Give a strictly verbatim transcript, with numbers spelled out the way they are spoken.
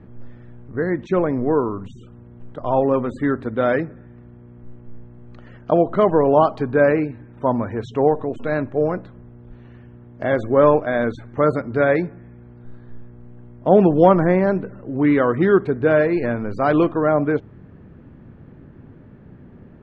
Very chilling words to all of us here today. I will cover a lot today from a historical standpoint as well as present day. On the one hand, we are here today, and as I look around this